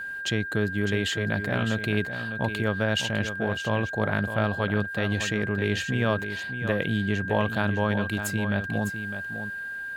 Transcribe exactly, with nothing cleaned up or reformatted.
közgyűlésének elnökét, aki a versenysporttal korán felhagyott egy sérülés miatt, de így is Balkán bajnoki címet mond.